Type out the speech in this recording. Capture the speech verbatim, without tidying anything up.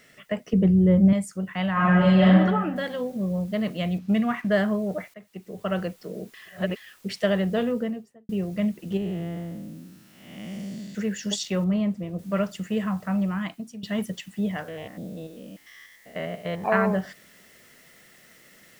احتكّي بالناس والحياة العملية، طبعًا ده له جانب يعني من واحدة أهو احتكِّت وخرجت و واشتغلت، ده له جانب سلبي وجانب إيجابي. تشوفي وشوش يوميًا تبقي مُجبرة تشوفيها وتتعاملي معاها أنتِ مش عايزة تشوفيها، يعني آآ القعدة آه. ف